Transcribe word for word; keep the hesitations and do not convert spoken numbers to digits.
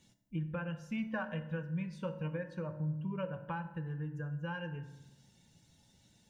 Il parassita è trasmesso attraverso la puntura da parte delle zanzare del